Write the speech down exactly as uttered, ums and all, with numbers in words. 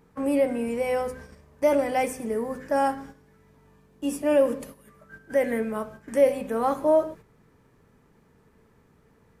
Miren mis videos, denle like si les gusta. Y si no les gusta, bueno, denle el dedito abajo.